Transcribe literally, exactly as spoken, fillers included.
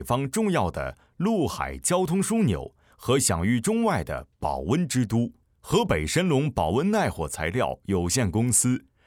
方重要的陆海交通枢纽和享誉中外的保温之都。河北申龙保温耐火材料有限公司